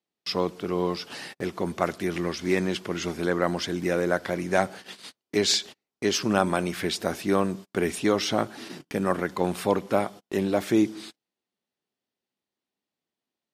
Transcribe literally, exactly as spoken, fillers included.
nosotros, el compartir los bienes, por eso celebramos el Día de la Caridad. Es, es una manifestación preciosa que nos reconforta en la fe.